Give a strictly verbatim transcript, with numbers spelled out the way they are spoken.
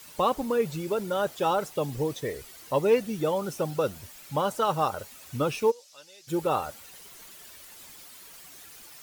પાપમય જીવનના ચાર સ્તંભો છે અવૈધ યૌન સંબંધ, માંસાહાર, નશો અને જુગાર.